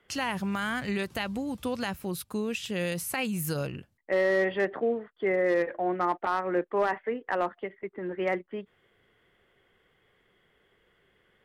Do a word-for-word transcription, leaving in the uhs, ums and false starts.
Clairement, le tabou autour de la fausse couche, euh, ça isole. Euh, je trouve qu'on n'en parle pas assez, alors que c'est une réalité.